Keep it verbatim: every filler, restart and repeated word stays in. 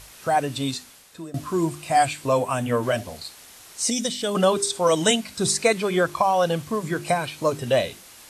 strategies to improve cash flow on your rentals. See the show notes for a link to schedule your call and improve your cash flow today.